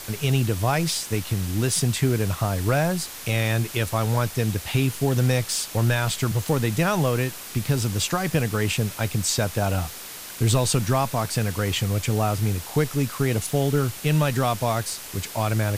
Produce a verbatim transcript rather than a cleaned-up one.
on any device. They can listen to it in high res. And if I want them to pay for the mix or master before they download it, because of the Stripe integration, I can set that up. There's also Dropbox integration, which allows me to quickly create a folder in my Dropbox, which automatically